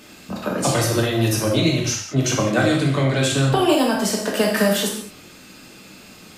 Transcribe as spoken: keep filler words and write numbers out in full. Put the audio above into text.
odpowiedź. A Państwo do niej nie dzwonili, nie, nie przypominali o tym kongresie? Wspominam, a to jest tak jak wszyscy.